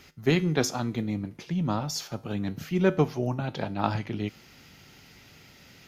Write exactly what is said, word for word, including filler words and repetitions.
Wegen des angenehmen Klimas verbringen viele Bewohner der nahegelegenen